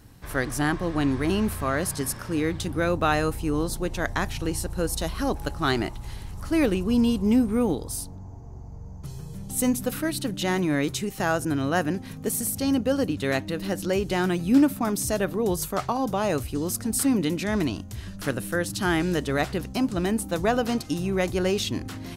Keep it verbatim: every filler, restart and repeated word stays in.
For example, when rainforest is cleared to grow biofuels which are actually supposed to help the climate. Clearly, we need new rules. Since the first of January two thousand eleven, the Sustainability Directive has laid down a uniform set of rules for all biofuels consumed in Germany. For the first time, the directive implements the relevant E U regulation.